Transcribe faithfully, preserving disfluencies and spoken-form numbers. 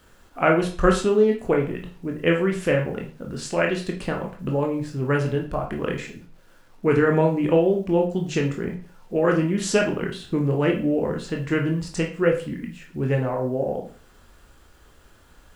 I was personally acquainted with every family of the slightest account belonging to the resident population, whether among the old local gentry or the new settlers whom the late wars had driven to take refuge within our wall.